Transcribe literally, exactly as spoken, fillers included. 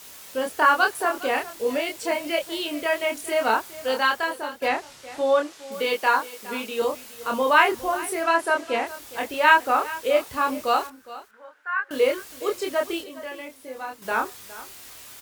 प्रस्तावक सबकेँ उम्मीद छनि जे ई इंटरनेट सेवा प्रदाता सबकेँ फोन, डेटा, वीडियो आ मोबाइल फोन सेवा सबकेँ अटिया कऽ एक ठाम कऽ उपभोक्ताक लेल उच्च गति इंटरनेट सेवाक दाम